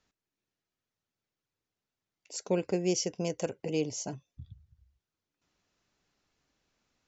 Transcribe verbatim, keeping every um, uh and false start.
сколько весит метр рельса